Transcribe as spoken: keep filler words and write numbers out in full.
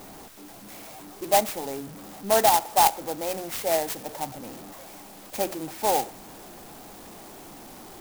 Eventually, Murdoch bought the remaining shares of the company, taking full